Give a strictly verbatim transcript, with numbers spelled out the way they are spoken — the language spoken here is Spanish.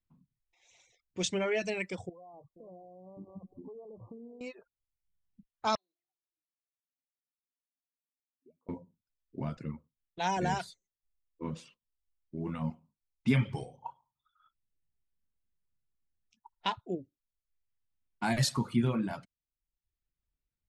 Pues me lo voy a tener que jugar. Eh, voy a elegir. Ah, Cuatro, la, la. tres, dos, uno. ¡Tiempo! A, U. Ha escogido la